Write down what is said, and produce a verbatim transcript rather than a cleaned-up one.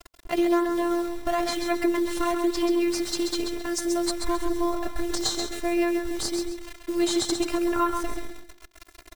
I do not know, but I should recommend five and ten years of teaching as the most profitable apprenticeship for a young person who wishes to become an author.